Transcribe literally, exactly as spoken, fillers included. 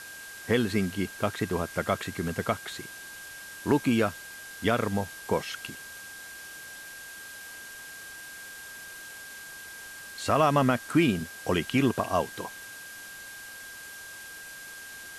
Helsinki kaksituhattakaksikymmentäkaksi. Lukija Jarmo Koski. Salama McQueen oli kilpa-auto.